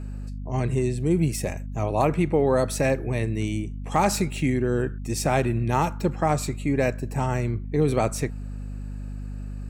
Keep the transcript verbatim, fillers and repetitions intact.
on his movie set. Now, a lot of people were upset when the prosecutor decided not to prosecute at the time. I think it was about six